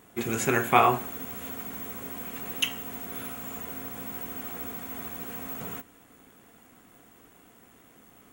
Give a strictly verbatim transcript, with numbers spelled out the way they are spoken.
to the center file.